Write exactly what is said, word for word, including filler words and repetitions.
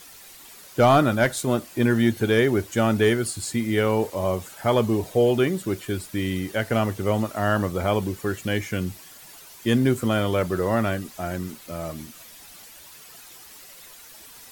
Don, an excellent interview today with John Davis, the C E O of Qalipu Holdings, which is the economic development arm of the Qalipu First Nation in Newfoundland and Labrador. And I'm, I'm um,